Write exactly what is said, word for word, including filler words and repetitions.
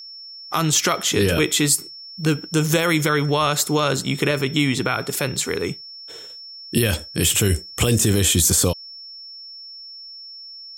unstructured, yeah. which is the the very, very worst words you could ever use about a defence, really. Yeah, it's true. Plenty of issues to solve.